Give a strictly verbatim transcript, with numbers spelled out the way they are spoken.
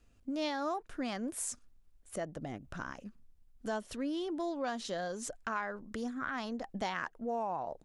"No, Prince," said the magpie. "The three bulrushes are behind that wall."